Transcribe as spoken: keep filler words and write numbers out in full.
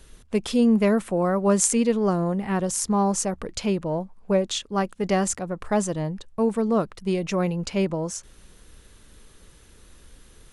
The king, therefore, was seated alone at a small separate table, which, like the desk of a president, overlooked the adjoining tables.